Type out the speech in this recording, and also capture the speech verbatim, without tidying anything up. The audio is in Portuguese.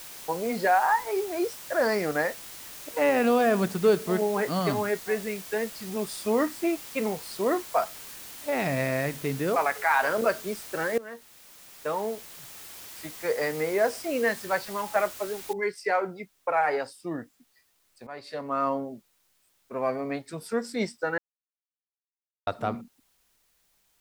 nome já é meio estranho, né? É, não é muito doido? Por... Um, ah. Tem um representante do surf que não surfa. É, entendeu? Fala, caramba, que estranho, né? Então, fica, é meio assim, né? Você vai chamar um cara para fazer um comercial de praia, surf. Você vai chamar um, provavelmente um surfista, né? Ah, tá.